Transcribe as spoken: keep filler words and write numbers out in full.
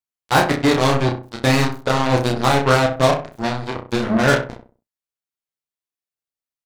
I could get on the sandstones and highbrow talk as long as it was in America.